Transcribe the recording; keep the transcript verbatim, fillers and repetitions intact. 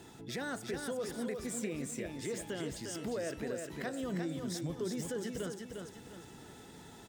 Já as pessoas, Já as pessoas com deficiência, com deficiência gestantes, gestantes puérperas, caminhoneiros, motoristas de transporte